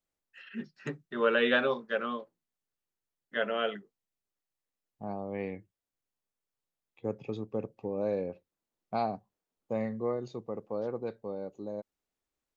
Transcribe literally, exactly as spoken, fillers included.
Igual ahí ganó, ganó, ganó algo. A ver, ¿qué otro superpoder? Ah, tengo el superpoder de poder leer.